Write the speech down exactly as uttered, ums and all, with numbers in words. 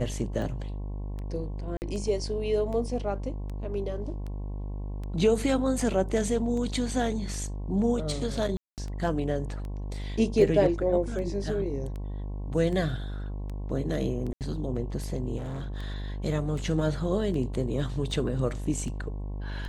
ejercitarme. Total. ¿Y si has subido Monserrate caminando? Yo fui a Monserrate hace muchos años, muchos ah. años caminando. ¿Y qué Pero tal? ¿Cómo fue esa subida? Buena, buena. Y en esos momentos tenía, era mucho más joven y tenía mucho mejor físico.